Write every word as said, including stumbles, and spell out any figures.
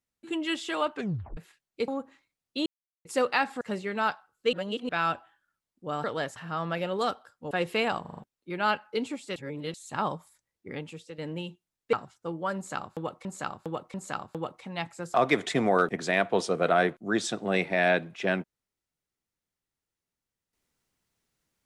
you can just show up and it's so effort because you're not thinking about, well, effortless, how am I going to look? Well, if I fail, you're not interested in yourself. You're interested in the self, the one self, what can self, what can self, what connects us. I'll give two more examples of it. I recently had Jen